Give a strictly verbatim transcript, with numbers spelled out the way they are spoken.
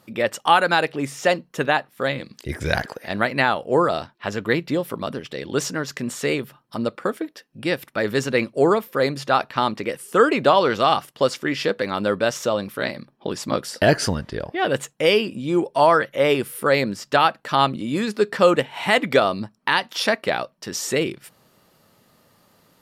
It gets automatically sent to that frame. Exactly. And right now, Aura has a great deal for Mother's Day. Listeners can save on the perfect gift by visiting aura frames dot com to get thirty dollars off plus free shipping on their best-selling frame. Holy smokes. Excellent deal. Yeah, that's A U R A frames dot com. You use the code HEADGUM at checkout to save.